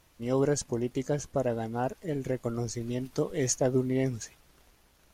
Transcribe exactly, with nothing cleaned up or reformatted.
maniobras políticas para ganar el reconocimiento estadounidense.